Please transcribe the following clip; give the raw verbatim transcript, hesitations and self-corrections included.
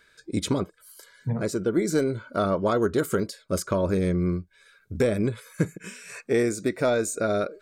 each month. Yeah. I said, the reason uh, why we're different, let's call him Ben, is because uh,